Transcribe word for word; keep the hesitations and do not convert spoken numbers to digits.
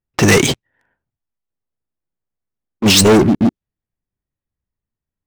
ابتدائي. مش زي